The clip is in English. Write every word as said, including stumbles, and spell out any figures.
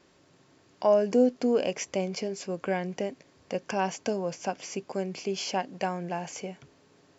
although two extensions were granted the cluster was subsequently shut down last year